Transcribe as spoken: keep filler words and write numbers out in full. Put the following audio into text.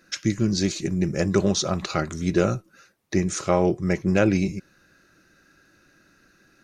spiegeln sich in dem Änderungsantrag wider, den Frau McNally